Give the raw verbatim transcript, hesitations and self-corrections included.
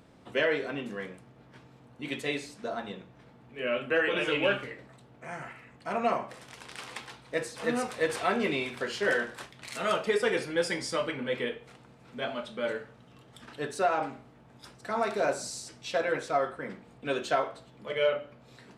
Very onion ring. You can taste the onion. Yeah, it's very onion. Is it working? I don't know. It's it's know. it's oniony for sure. I don't know. It tastes like it's missing something to make it that much better. It's um, it's kind of like a cheddar and sour cream. You know the chow. Like a